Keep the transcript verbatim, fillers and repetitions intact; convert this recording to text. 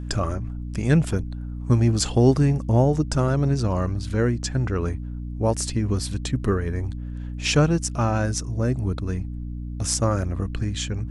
time, the infant, whom he was holding all the time in his arms very tenderly, whilst he was vituperating, shut its eyes languidly, a sign of repletion.